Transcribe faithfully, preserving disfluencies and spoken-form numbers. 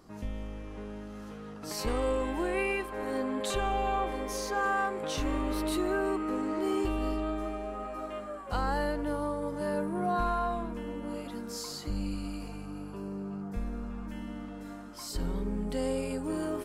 So we've been told, and some choose to believe it. I know they're wrong, wait and see. Someday we'll